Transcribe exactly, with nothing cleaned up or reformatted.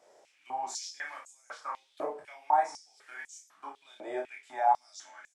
do sistema florestal tropical mais importante do planeta, que é a Amazônia.